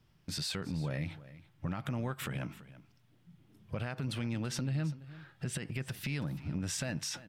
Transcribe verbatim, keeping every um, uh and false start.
is a certain way, we're not going to work for him. What happens when you listen to him is that you get the feeling and the sense